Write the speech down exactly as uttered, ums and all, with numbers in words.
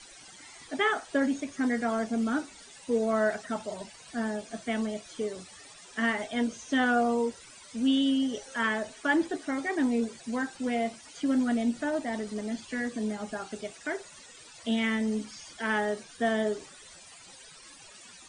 about thirty-six hundred dollars a month for a couple, uh, a family of two. Uh, and so we uh, fund the program, and we work with two in one Info that administers and mails out the gift cards. And uh, the